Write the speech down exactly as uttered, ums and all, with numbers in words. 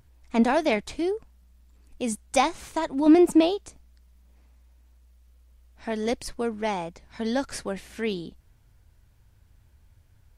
And are there two? Is Death that woman's mate? Her lips were red, her looks were free.